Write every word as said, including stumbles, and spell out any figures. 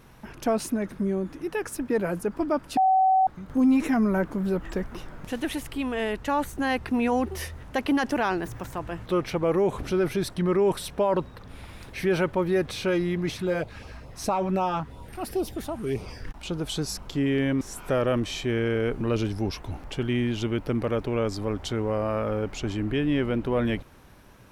Czosnek, miód i tak sobie radzę. Po babci unikam leków z apteki. Przede wszystkim czosnek, miód, takie naturalne sposoby. To trzeba ruch, przede wszystkim ruch, sport, świeże powietrze i myślę sauna. Proste sposoby. Przede wszystkim staram się leżeć w łóżku, czyli żeby temperatura zwalczyła przeziębienie, ewentualnie